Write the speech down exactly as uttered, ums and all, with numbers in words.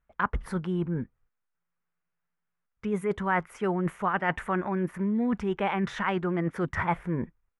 abzugeben. Die Situation fordert von uns, mutige Entscheidungen zu treffen.